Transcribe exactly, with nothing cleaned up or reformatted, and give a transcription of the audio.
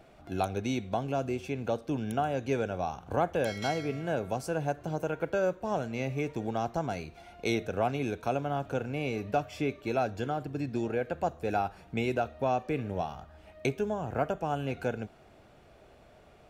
ළඟදී බංග්ලාදේශයෙන් ගත්තු ණය ගෙවනවා. රට ණය වෙන්න වසර හැත්තහතරකට පාලනය හේතු වුණා තමයි. ඒත් රනිල් කළමනාකරණයේ දක්ෂයෙක් කියලා ජනාධිපති ධූරයට පත් වෙලා මේ දක්වා පෙන්නවා. එතුමා රට පාලනය කරන